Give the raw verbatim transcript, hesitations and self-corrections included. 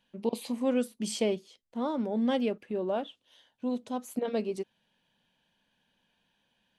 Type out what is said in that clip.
Bosphorus bir şey. Tamam mı? Onlar yapıyorlar. Rooftop sinema gecesi.